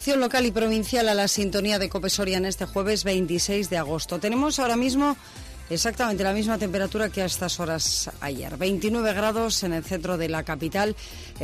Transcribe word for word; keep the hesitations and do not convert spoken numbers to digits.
Local y provincial a la sintonía de COPE Soria en este jueves veintiséis de agosto. Tenemos ahora mismo exactamente la misma temperatura que a estas horas ayer, veintinueve grados en el centro de la capital.